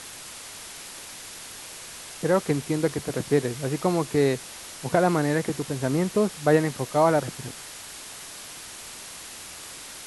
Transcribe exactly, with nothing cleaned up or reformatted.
Creo que entiendo a qué te refieres. Así como que busca la manera que tus pensamientos vayan enfocados a la respiración.